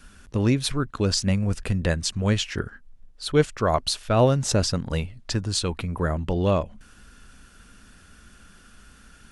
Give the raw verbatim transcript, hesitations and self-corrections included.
The leaves were glistening with condensed moisture. Swift drops fell incessantly to the soaking ground below.